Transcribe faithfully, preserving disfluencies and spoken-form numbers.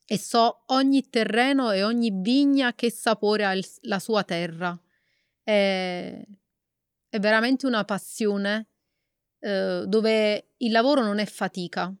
e so ogni terreno e ogni vigna che sapore ha il, la sua terra. È, è veramente una passione eh, dove il lavoro non è fatica,